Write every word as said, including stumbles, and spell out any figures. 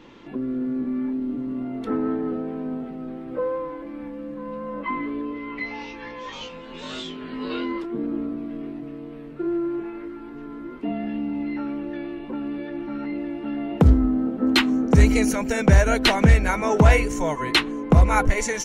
Thinking something better coming, I'ma wait for it. But my patience